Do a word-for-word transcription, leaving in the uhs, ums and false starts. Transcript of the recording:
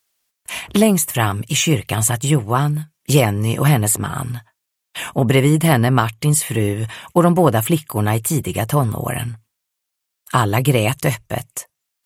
Längst fram i kyrkan satt Johan, Jenny och hennes man. Och bredvid henne Martins fru och de båda flickorna i tidiga tonåren. Alla grät öppet.